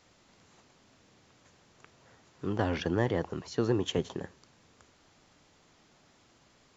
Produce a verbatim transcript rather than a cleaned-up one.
Да, жена рядом, все замечательно.